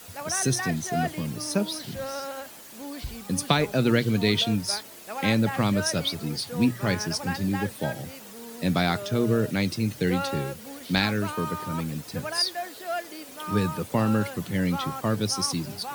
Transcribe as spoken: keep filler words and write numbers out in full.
assistance in the form of subsidies. In spite of the recommendations and the promised subsidies, wheat prices continued to fall, and by October nineteen thirty-two, matters were becoming intense, with the farmers preparing to harvest the season's